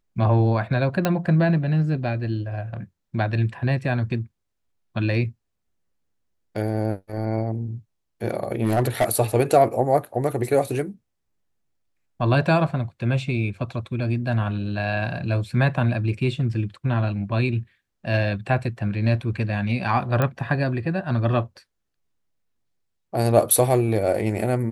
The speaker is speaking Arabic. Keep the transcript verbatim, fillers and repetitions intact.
ما هو احنا لو كده ممكن بقى نبقى ننزل بعد ال بعد الامتحانات يعني وكده، ولا ايه؟ آه آم، آه، يعني عندك حق صح. طب انت عمرك عمرك قبل كده رحت جيم؟ والله تعرف انا كنت ماشي فترة طويلة جدا على ال- لو سمعت عن الابليكيشنز اللي بتكون على الموبايل، آه، بتاعة التمرينات وكده يعني. ع- جربت حاجة قبل كده؟ انا جربت. انا لا بصراحه ال- يعني انا